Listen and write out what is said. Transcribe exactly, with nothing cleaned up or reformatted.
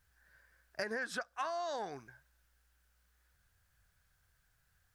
and his own